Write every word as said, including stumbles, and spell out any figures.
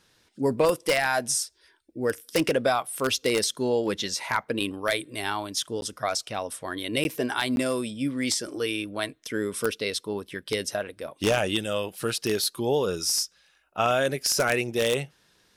We're both dads. We're thinking about first day of school, which is happening right now in schools across California. Nathan, I know you recently went through first day of school with your kids. How did it go? Yeah, you know, first day of school is uh, an exciting day.